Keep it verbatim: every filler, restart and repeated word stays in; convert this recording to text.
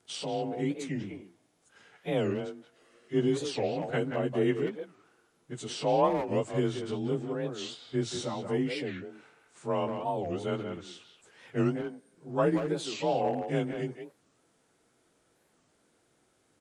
Psalm eighteen. And it is a song penned by David. It's a song of his deliverance, his salvation from all of his enemies. And in writing this psalm and, and